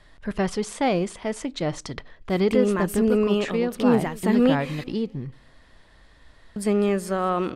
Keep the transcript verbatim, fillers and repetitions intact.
Professor Sayce has suggested that it is the biblical tree of life in the Garden of Eden.